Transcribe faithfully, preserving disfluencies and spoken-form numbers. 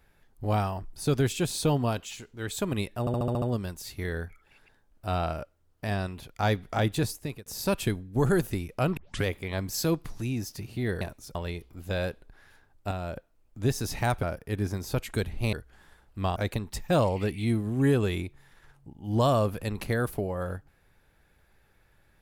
Wow. So there's just so much, there's so many elements here. Uh, and I I just think it's such a worthy undertaking. I'm so pleased to hear, Sally, that uh, this is happening. It is in such good hands. Mom, I can tell that you really love and care for